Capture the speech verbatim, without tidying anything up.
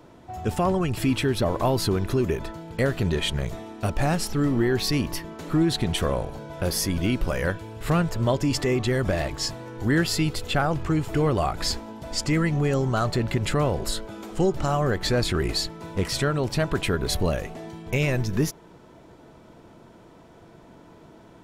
The following features are also included: air conditioning, a pass-through rear seat, cruise control, a C D player, front multi-stage airbags, rear seat child-proof door locks, steering wheel mounted controls, full power accessories, external temperature display, and this